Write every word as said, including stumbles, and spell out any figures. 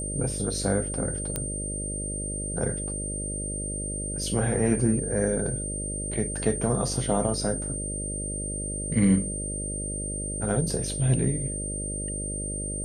بس بس عرفت عرفت عرفت. اسمها ايه دي؟ آه كانت كانت كمان قصة شعرها ساعتها. امم انا بنسى اسمها ليه.